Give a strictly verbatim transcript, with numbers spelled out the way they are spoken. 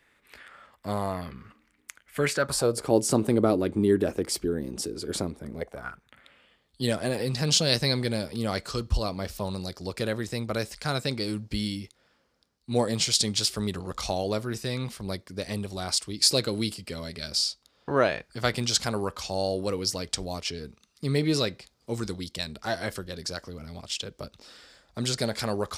Um, first episode's called something about like near-death experiences or something like that. You know, and intentionally, I think I'm gonna, you know, I could pull out my phone and like look at everything, but I th- kind of think it would be more interesting just for me to recall everything from like the end of last week. So like a week ago, I guess. Right. If I can just kind of recall what it was like to watch it. You know, maybe it's like over the weekend. I, I forget exactly when I watched it, but I'm just going to kind of recall